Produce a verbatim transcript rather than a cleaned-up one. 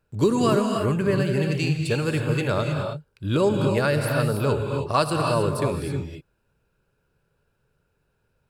గురువారం రెండు వేల ఎనిమిది జనవరి పదిన లొంగ్ న్యాయస్థానంలో హాజరు కావాల్సి ఉంది.